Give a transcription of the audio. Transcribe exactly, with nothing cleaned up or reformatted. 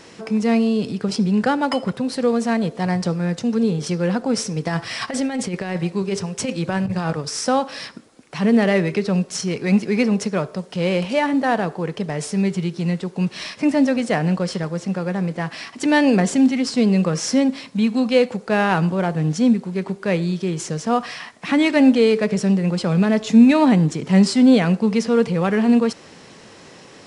굉장히 이것이 민감하고 고통스러운 사안이 있다는 점을 충분히 인식을 하고 있습니다. 하지만 제가 미국의 정책 입안가로서 다른 나라의 외교 정책, 외교 정책을 어떻게 해야 한다라고 이렇게 말씀을 드리기는 조금 생산적이지 않은 것이라고 생각을 합니다. 하지만 말씀드릴 수 있는 것은 미국의 국가 안보라든지 미국의 국가 이익에 있어서 한일 관계가 개선되는 것이 얼마나 중요한지, 단순히 양국이 서로 대화를 하는 것이